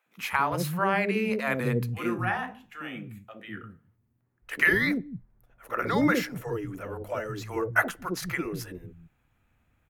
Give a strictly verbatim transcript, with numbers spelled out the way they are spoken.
chalice variety, and it... Would a rat drink a beer? Tiki, I've got a new mission for you that requires your expert skills in